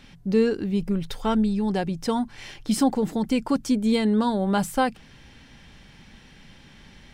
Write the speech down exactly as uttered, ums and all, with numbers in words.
deux virgule trois millions d'habitants qui sont confrontés quotidiennement au massacre.